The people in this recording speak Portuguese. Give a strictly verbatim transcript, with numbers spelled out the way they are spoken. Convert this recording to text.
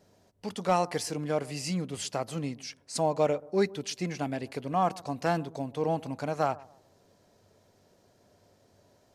Portugal quer ser o melhor vizinho dos Estados Unidos. São agora oito destinos na América do Norte, contando com Toronto, no Canadá.